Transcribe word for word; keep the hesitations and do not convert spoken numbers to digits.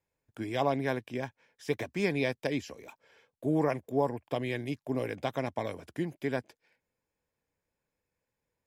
Näkyi jalanjälkiä, sekä pieniä että isoja. Kuuran kuoruttamien ikkunoiden takana paloivat kynttilät.